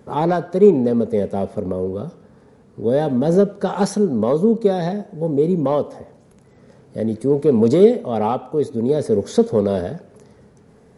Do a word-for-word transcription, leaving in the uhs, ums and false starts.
आला तरीन नेमतें अता फरमाऊँगा। गोया मज़हब का असल मौजू क्या है, वो मेरी मौत है। यानी चूँकि मुझे और आपको इस दुनिया से रुखसत होना है,